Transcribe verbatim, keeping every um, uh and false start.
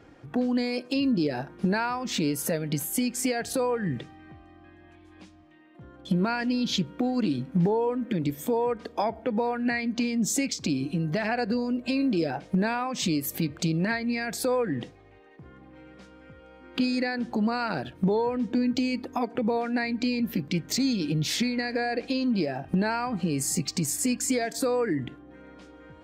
Pune, India. Now she is seventy-six years old. Himani Shivpuri, born twenty-fourth October nineteen sixty in Dehradun, India. Now she is fifty-nine years old. Kiran Kumar, born twentieth October nineteen fifty-three in Srinagar, India. Now he is sixty-six years old.